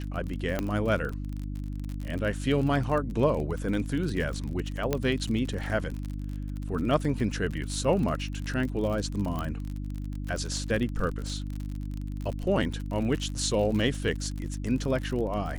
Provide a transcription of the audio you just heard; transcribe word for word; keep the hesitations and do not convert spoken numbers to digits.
I began my letter, and I feel my heart glow with an enthusiasm which elevates me to heaven, for nothing contributes so much to tranquilize the mind as a steady purpose, a point on which the soul may fix its intellectual eye.